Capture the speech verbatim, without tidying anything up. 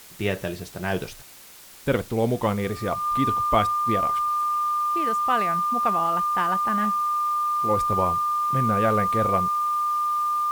tieteellisestä näytöstä. Tervetuloa mukaan, Iiris, ja kiitos kun pääsit vieraaksi. Kiitos paljon. Mukava olla täällä tänään. Loistavaa. Mennään jälleen kerran